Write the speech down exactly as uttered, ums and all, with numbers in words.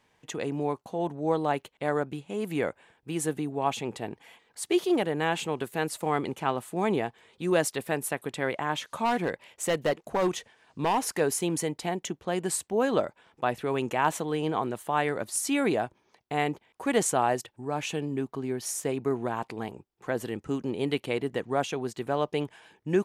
to a more Cold War-like era behavior vis-a-vis Washington. Speaking at a National Defense Forum in California, U S Defense Secretary Ash Carter said that, quote, Moscow seems intent to play the spoiler by throwing gasoline on the fire of Syria, and criticized Russian nuclear saber-rattling. President Putin indicated that Russia was developing nuclear